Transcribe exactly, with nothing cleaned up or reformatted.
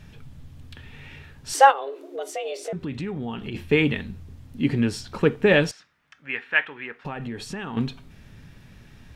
So, let's say you simply do want a fade-in. You can just click this, the effect will be applied to your sound,